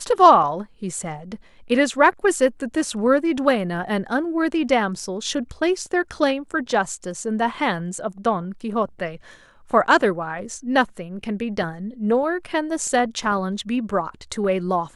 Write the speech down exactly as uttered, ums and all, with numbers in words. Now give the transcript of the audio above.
First of all, he said, it is requisite that this worthy duenna and unworthy damsel should place their claim for justice in the hands of Don Quixote, for otherwise nothing can be done, nor can the said challenge be brought to a lawful